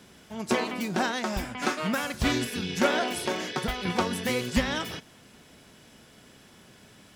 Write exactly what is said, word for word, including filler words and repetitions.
I'll take you higher. Might accuse of drugs.